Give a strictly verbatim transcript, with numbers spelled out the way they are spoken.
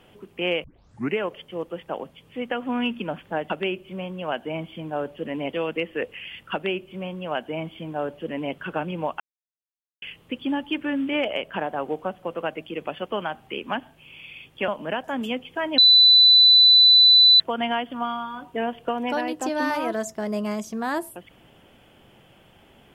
くて、グレーを基調とした落ち着いた雰囲気のスタジオ。壁一面には全身が映るね上です。壁一面には全身が映るね鏡も素敵な気分で体を動かすことができる場所となっています。今日村田美幸さんによろしくお願いします。よろしくお願いいたします。こんにちは、よろしくお願いします。